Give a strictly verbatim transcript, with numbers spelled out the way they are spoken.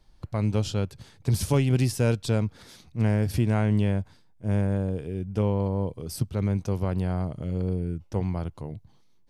pan doszedł tym swoim researchem e, finalnie e, do suplementowania e, tą marką.